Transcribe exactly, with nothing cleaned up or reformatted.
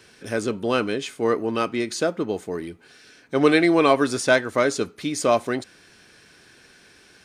it has a blemish, for it will not be acceptable for you. And when anyone offers a sacrifice of peace offerings